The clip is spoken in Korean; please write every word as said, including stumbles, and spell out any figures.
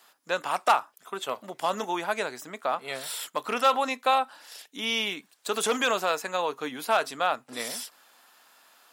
난 봤다. 그렇죠. 뭐 받는 거 하긴 하겠습니까? 예. 막 그러다 보니까 이 저도 전 변호사 생각하고 거의 유사하지만 네.